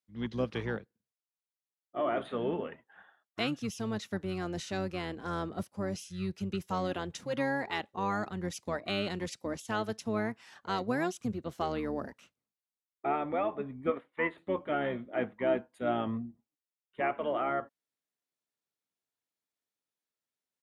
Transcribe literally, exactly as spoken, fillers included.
we'd love to hear it. Oh, absolutely. Thank you so much for being on the show again. Um, of course, you can be followed on Twitter at R underscore A underscore Salvatore. Uh, where else can people follow your work? Um, well, you can go to Facebook. I've, I've got um, capital R